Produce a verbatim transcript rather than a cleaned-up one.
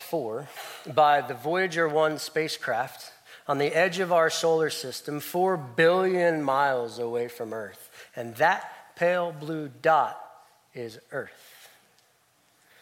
four by the Voyager one spacecraft on the edge of our solar system, four billion miles away from Earth. And that pale blue dot is Earth.